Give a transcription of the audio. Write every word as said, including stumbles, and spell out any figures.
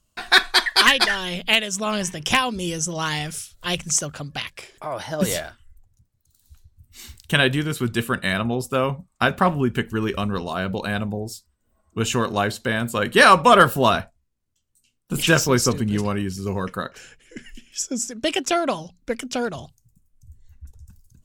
I die, and as long as the cow me is alive, I can still come back. Oh, hell yeah. Can I do this with different animals, though? I'd probably pick really unreliable animals with short lifespans. Like, yeah, a butterfly. That's You're definitely so something you want to use as a Horcrux. So pick a turtle. Pick a turtle.